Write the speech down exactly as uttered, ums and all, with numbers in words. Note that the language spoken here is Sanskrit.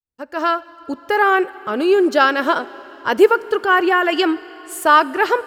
ग्राहकः उत्तरान् अनुयुञ्जानः अधिवक्तृकार्यालयं साग्रहं